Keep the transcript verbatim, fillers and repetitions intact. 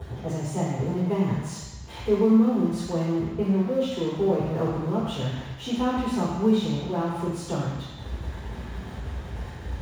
As I said, in advance. There were moments when, in her wish to avoid an open rupture, she found herself wishing Ralph would start.